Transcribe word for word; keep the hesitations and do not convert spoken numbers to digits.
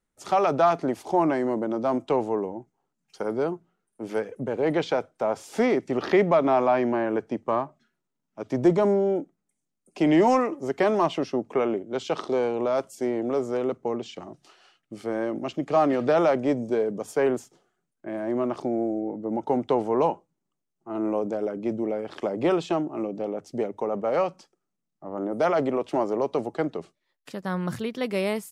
צריכה לדעת לבחון האם הבן אדם טוב או לא, בסדר? וברגע שאת תעשי, תלכי בנעליים האלה טיפה, את תדעי גם, כי ניהול זה כן משהו שהוא כללי, לשחרר, להעצים, לזה, לפה, לשם, ומה שנקרא, אני יודע להגיד בסיילס, האם אנחנו במקום טוב או לא, אני לא יודע להגיד אולי איך להגיע לשם, אני לא יודע להצביע על כל הבעיות, אבל אני יודע להגיד לו, תשמע, זה לא טוב או כן טוב. כשאתה מחליט לגייס